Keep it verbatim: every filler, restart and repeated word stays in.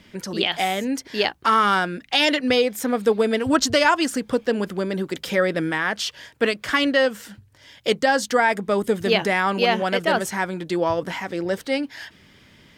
until the yes. end. Yeah. Um, and it made some of the women, which they obviously put them with women who could carry the match, but it kind of, it does drag both of them yeah. down when yeah, one of them does. is having to do all of the heavy lifting.